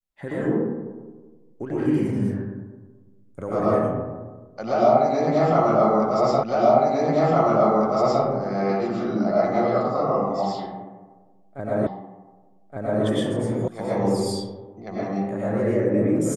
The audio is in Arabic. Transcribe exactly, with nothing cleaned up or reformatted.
حلو. قول الجديدة. روقاني. لا رجلي كفر من الأول، أنت مثلا لا رجلي كفر من الأول، أنت مثلا آه، ليك في الأجنبي أكتر ولا المصري؟ انا انا ماليش في المصري خالص. جميل. يعني ليا اجنبي بس